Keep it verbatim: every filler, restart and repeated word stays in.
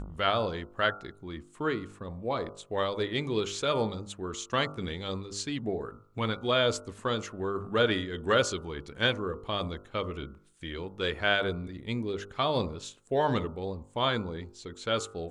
valley practically free from whites, while the English settlements were strengthening on the seaboard. When at last the French were ready aggressively to enter upon the coveted field, they had in the English colonists formidable and finally successful